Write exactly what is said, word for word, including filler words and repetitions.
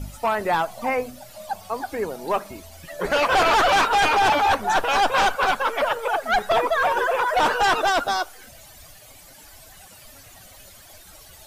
find out, hey, I'm feeling lucky.